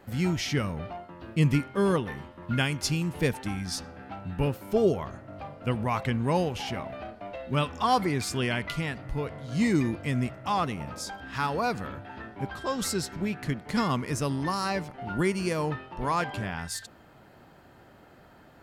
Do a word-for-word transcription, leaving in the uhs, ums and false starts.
View show in the early nineteen fifties, before the rock and roll show. Well, obviously I can't put you in the audience. However, the closest we could come is a live radio broadcast